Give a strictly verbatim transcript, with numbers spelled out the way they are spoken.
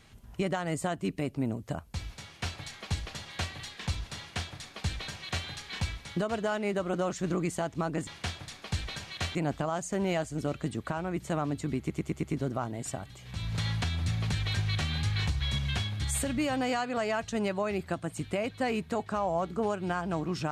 jedanaest sati i pet minuta. Dobar dan i dobrodošli u drugi sat magazina Talasanje. Ja sam Zorka Đukanovića, vama ću biti tititi do dvanaest sati. Srbija najavila jačanje vojnih kapaciteta i to kao odgovor na naoružavanje